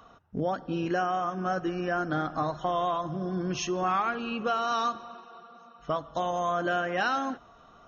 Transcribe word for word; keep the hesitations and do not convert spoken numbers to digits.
وإلى مدين أخاهم شعيبا فقال يا